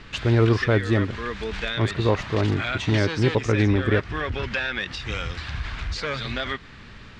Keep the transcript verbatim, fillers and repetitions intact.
что они разрушают землю. Он сказал, что они причиняют непоправимый вред.